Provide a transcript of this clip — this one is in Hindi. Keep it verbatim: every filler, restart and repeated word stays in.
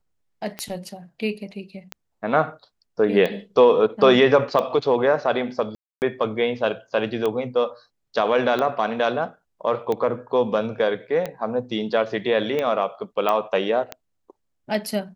अच्छा अच्छा, ठीक है ठीक है। है ना। तो ये, ठीक है। तो तो हाँ। ये जब सब कुछ हो गया, सारी सब्जी पक गई, सारी सारी चीज हो गई, तो चावल डाला, पानी डाला, और कुकर को बंद करके हमने तीन चार सीटी ली और आपका पुलाव तैयार। अच्छा।